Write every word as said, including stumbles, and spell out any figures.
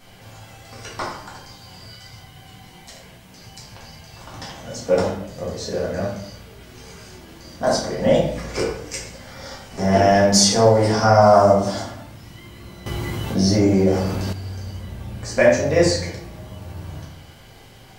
That's better. Probably see that now. That's pretty neat. And here we have the expansion disc.